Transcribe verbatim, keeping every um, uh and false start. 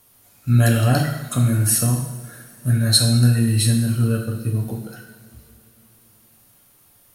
Melgar comenzó en la Segunda División del Club Deportivo Cúper.